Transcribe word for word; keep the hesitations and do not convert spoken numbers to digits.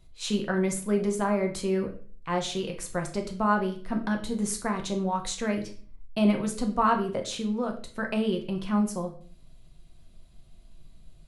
She earnestly desired to, as she expressed it to Bobby, come up to the scratch and walk straight, and it was to Bobby that she looked for aid and counsel.